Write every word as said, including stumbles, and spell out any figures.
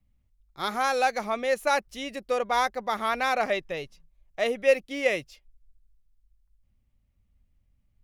अहाँ लग हमेशा चीज तोड़बाक बहाना रहैत अछि। एहि बेर की अछि?